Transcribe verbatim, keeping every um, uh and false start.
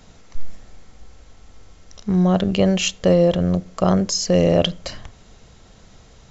моргенштерн концерт